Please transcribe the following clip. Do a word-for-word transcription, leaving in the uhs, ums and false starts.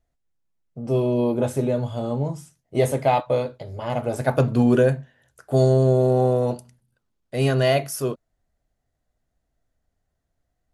do Graciliano Ramos. E essa capa é maravilhosa, essa capa dura, com em anexo.